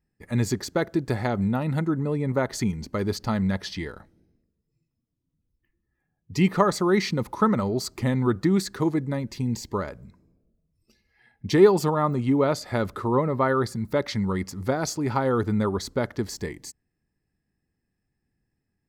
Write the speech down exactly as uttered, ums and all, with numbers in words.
and is expected to have nine hundred million vaccines by this time next year. Decarceration of criminals can reduce COVID nineteen spread. Jails around the U S have coronavirus infection rates vastly higher than their respective states.